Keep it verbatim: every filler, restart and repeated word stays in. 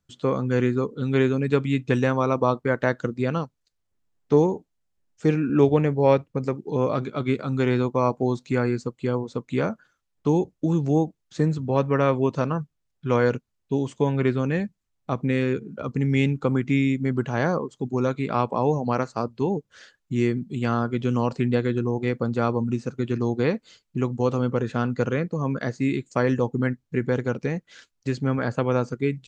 तो अंग्रेजों अंग्रेजों ने जब ये जलियांवाला बाग पे अटैक कर दिया ना, तो फिर लोगों ने बहुत मतलब अ, आगे आगे अंग्रेजों का अपोज किया, ये सब किया वो सब किया। तो उ- वो सिंस बहुत बड़ा वो था ना, लॉयर, तो उसको अंग्रेजों ने अपने अपनी मेन कमिटी में बिठाया, उसको बोला कि आप आओ हमारा साथ दो। ये यहाँ के जो नॉर्थ इंडिया के जो लोग हैं, पंजाब अमृतसर के जो लोग हैं, ये लोग बहुत हमें परेशान कर रहे हैं, तो हम ऐसी एक फाइल डॉक्यूमेंट प्रिपेयर करते हैं जिसमें हम ऐसा बता सके